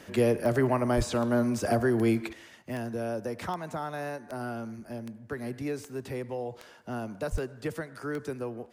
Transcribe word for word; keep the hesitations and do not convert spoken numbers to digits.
get every one of my sermons every week, and uh, they comment on it um, and bring ideas to the table. Um, that's a different group than the